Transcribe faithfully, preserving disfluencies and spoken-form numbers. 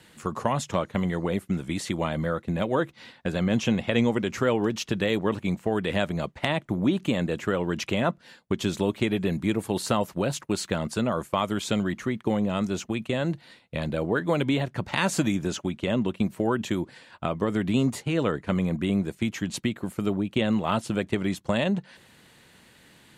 For Crosstalk coming your way from the V C Y American Network. As I mentioned, heading over to Trail Ridge today, we're looking forward to having a packed weekend at Trail Ridge Camp, which is located in beautiful southwest Wisconsin. Our father-son retreat going on this weekend, and uh, we're going to be at capacity this weekend. Looking forward to uh, Brother Dean Taylor coming and being the featured speaker for the weekend. Lots of activities planned.